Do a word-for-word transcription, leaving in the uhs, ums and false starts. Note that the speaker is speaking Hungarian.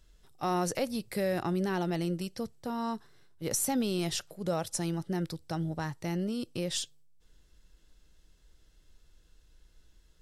Az egyik, ami nálam elindította, hogy a személyes kudarcaimat nem tudtam hová tenni, és